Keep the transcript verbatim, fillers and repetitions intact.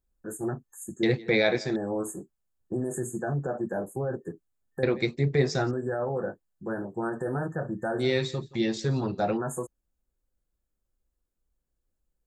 Personas, si quieres pegar ese negocio y necesitas un capital fuerte, pero ¿qué estoy pensando ya ahora? Bueno, con el tema del capital y eso, pienso en montar una sociedad